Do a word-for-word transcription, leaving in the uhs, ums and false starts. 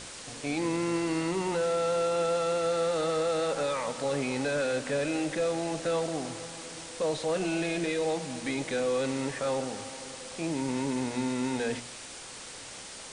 إنا أعطيناك الكوثر فصل لربك وانحر إن